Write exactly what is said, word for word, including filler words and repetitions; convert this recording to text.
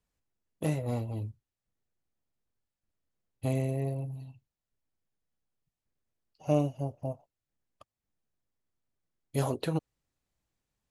ええ、ええ、ええ、ほんほんほん。いや、でも、